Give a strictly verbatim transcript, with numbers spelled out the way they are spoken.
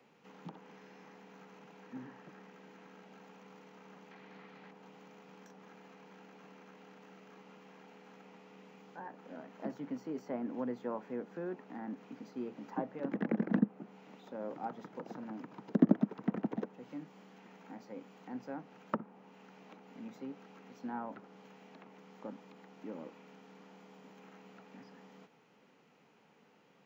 Alright, as you can see, it's saying what is your favorite food, and you can see you can type here. So I'll just put something chicken. I say enter, and you see it's now got your